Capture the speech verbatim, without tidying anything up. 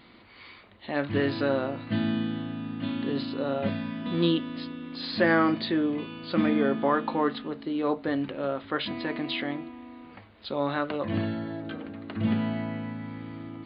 have this uh, this uh, neat sound to some of your bar chords with the opened uh, first and second string. So I'll have a